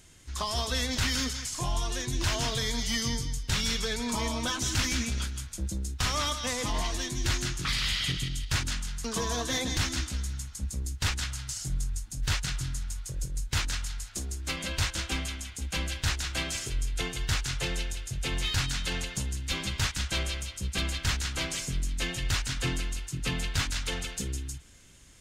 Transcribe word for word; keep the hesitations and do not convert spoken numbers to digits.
Calling you, calling, calling you, even in my sleep. Oh, baby. Calling you, calling you.